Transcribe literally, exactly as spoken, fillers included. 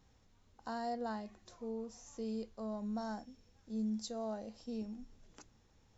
I like to see a man enjoy him